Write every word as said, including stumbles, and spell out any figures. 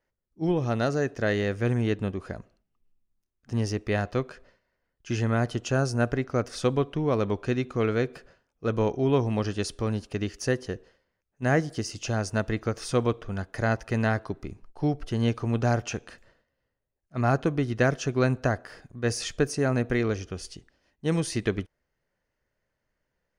Úloha na zajtra je veľmi jednoduchá. Dnes je piatok, čiže máte čas napríklad v sobotu alebo kedykoľvek, lebo úlohu môžete splniť kedy chcete. Nájdite si čas napríklad v sobotu na krátke nákupy. Kúpte niekomu darček. A má to byť darček len tak, bez špeciálnej príležitosti. Nemusí to byť